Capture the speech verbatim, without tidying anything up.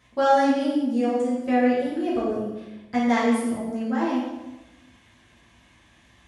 Well, Amy yielded very amiably, and that is the only way.